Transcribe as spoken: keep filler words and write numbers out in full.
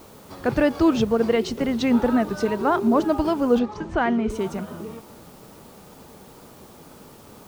которые тут же, благодаря четыре джи интернету Теле два, можно было выложить в социальные сети.